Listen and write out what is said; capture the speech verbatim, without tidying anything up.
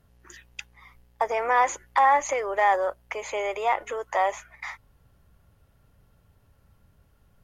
Además, ha asegurado que cedería rutas